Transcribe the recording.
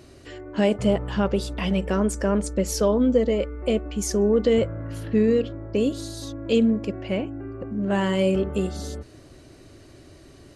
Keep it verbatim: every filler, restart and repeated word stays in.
Heute habe ich eine ganz, ganz besondere Episode für dich im Gepäck, weil ich